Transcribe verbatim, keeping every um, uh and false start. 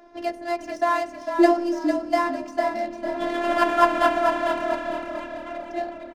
He gets an exercise. No, he's no that excited.